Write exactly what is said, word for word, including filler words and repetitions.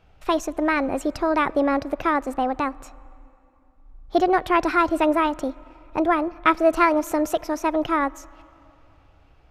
face of the man as he told out the amount of the cards as they were dealt. He did not try to hide his anxiety, and when, after the telling of some six or seven cards,